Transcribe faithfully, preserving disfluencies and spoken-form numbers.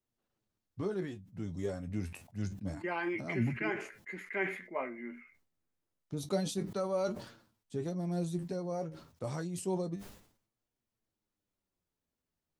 Böyle bir duygu yani dürt, dürtme. Yani Tamam, bu kıskanç, kıskançlık var diyorsun. kıskançlık da var, çekememezlik de var. Daha iyisi olabilir.